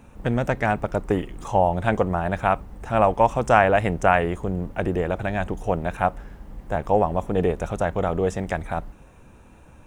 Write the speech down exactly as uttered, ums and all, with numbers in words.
เป็นมาตรการปกติของทางกฎหมายนะครับทางเราก็เข้าใจและเห็นใจคุณอดิเดชและพนักงานทุกคนนะครับแต่ก็หวังว่าคุณอดิเดชจะเข้าใจพวกเราด้วยเช่นกันครับ